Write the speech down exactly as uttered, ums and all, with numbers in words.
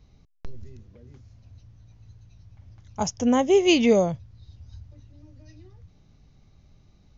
останови видео